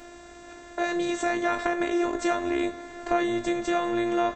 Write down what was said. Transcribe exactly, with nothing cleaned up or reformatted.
而弥赛亚还没有降临，他已经降临了。